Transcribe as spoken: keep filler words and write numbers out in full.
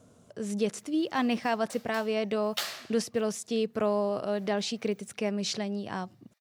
z dětství a nechávat si právě do dospělosti pro další kritické myšlení a